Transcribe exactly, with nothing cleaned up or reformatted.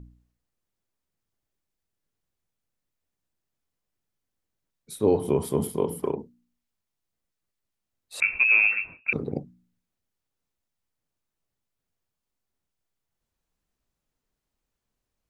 そうそうそうそうそう。だと思